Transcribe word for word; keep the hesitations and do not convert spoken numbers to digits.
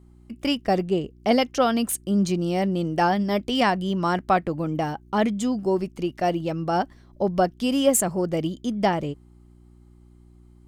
ಗಾಯತ್ರಿ ಕರ್ಗೆ electronics engineer ನಿಂದ ನಟಿಯಾಗಿ ಮಾರ್ಪಾಟುಗೊಂಡ ಅರ್ಜೂ ಗೋವಿತ್ರಿಕರ್ ಎಂಬ ಒಬ್ಬ ಕಿರಿಯ ಸಹೋದರಿ ಇದ್ದಾರೆ.